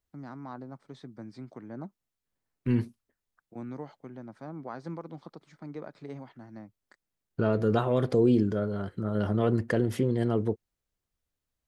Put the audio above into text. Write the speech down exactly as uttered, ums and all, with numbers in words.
يا عم علينا فلوس البنزين كلنا، مم. ونروح كلنا فاهم، وعايزين برضو نخطط نشوف هنجيب اكل ايه واحنا هناك. لا ده ده حوار طويل، ده, ده احنا هنقعد نتكلم فيه من هنا لبكرة.